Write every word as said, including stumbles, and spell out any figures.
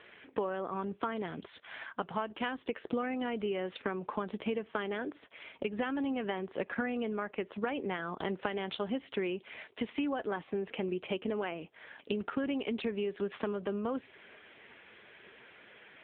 Boyle on Finance, a podcast exploring ideas from quantitative finance, examining events occurring in markets right now and financial history to see what lessons can be taken away, including interviews with some of the most